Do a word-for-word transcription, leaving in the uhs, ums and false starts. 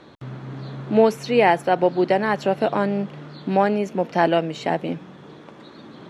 مسری است و با بودن اطراف آن ما نیز مبتلا میشویم.